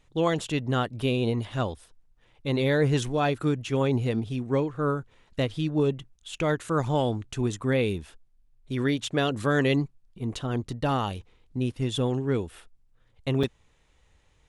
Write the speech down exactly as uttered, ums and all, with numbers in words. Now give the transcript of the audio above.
Lawrence did not gain in health, and ere his wife could join him he wrote her that he would start for home to his grave. He reached Mount Vernon in time to die 'neath his own roof, and with